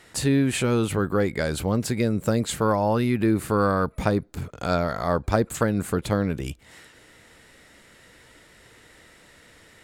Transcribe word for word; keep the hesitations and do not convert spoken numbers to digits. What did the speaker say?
Two shows were great, guys. Once again, thanks for all you do for our pipe, uh, our pipe friend fraternity.